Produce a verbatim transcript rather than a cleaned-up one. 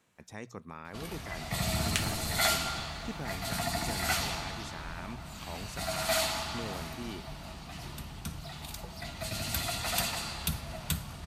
ใช้กฎหมายว่าด้วยการที่ผ่านการพิจารณาวาระที่สามของสภาเมื่อวันที่